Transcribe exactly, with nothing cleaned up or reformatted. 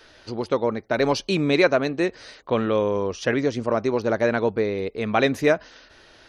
Por supuesto, conectaremos inmediatamente con los servicios informativos de la cadena COPE en Valencia